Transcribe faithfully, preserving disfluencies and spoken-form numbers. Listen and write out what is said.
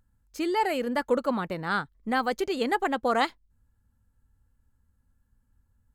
சில்லறை இருந்தா கொடுக்க மாட்டேனா? நான் வச்சுட்டு என்ன பண்ணப் போறேன்?